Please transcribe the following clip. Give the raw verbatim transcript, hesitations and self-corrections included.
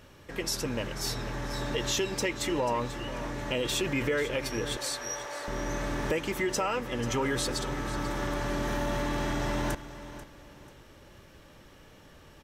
Seconds to minutes. It shouldn't take too long, and it should be very expeditious. Thank you for your time, and enjoy your system.